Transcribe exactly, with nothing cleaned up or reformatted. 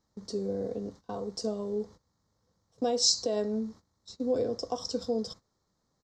deur, een auto, of mijn stem. Misschien hoor je wat de achtergrond.